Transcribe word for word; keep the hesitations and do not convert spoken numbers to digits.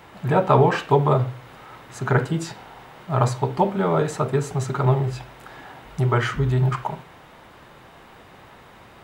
для того, чтобы сократить расход топлива и, соответственно, сэкономить небольшую денежку.